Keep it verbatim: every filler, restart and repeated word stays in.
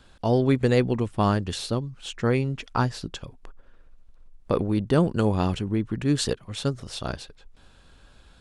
All we've been able to find is some strange isotope, but we don't know how to reproduce it or synthesize it.